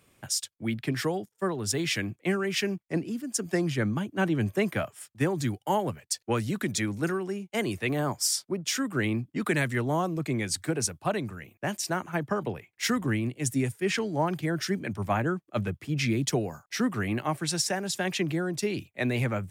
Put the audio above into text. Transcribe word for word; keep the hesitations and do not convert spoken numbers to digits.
Weed control, fertilization, aeration, and even some things you might not even think of. They'll do all of it, while you can do literally anything else. With TruGreen, you can have your lawn looking as good as a putting green. That's not hyperbole. TruGreen is the official lawn care treatment provider of the P G A Tour. TruGreen offers a satisfaction guarantee, and they have a